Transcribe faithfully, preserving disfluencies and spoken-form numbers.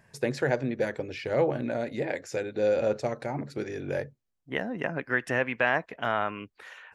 Thanks for having me back on the show. And uh, yeah, excited to uh, talk comics with you today. Yeah, yeah. Great to have you back. Um,